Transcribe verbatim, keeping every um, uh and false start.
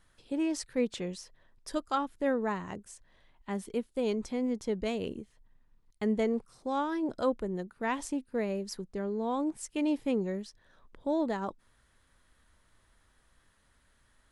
hideous creatures took off their rags as if they intended to bathe, and then clawing open the grassy graves with their long skinny fingers, pulled out